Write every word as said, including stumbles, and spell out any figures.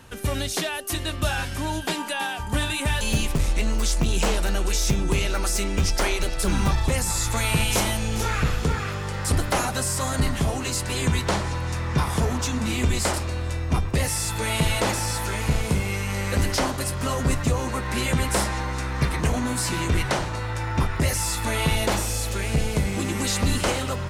From the shot to the bar, grooving God really had Eve and wish me hell, and I wish you well. I'ma send you straight up to my best friend, to the Father, Son, and Holy Spirit. I hold you nearest, my best friend. Let the trumpets blow with your appearance. I can almost hear it, my best friend. When you wish me hell